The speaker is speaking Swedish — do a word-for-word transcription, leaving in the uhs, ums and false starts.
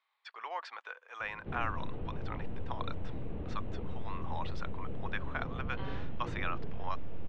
psykolog som heter Elaine Aron på nittonhundranittiotalet. Så att hon har så att säga kommit på det själv baserat på